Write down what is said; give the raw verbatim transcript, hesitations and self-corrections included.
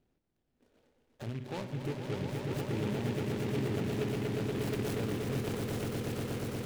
An important difference is the